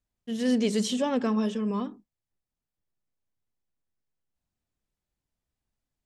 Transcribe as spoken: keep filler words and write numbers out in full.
这这是理直气壮的干坏事儿吗？